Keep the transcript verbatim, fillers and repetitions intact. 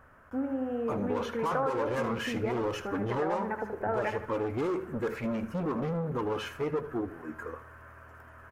Amb l'esclat de la Guerra Civil Espanyola desaparegué definitivament de l'esfera pública.